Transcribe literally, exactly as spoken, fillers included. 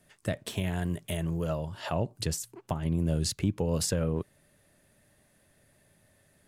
that can and will help, just finding those people. So